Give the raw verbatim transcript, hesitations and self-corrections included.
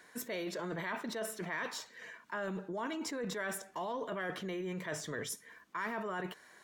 this page on the behalf of Just a Patch, um, wanting to address all of our Canadian customers. I have a lot of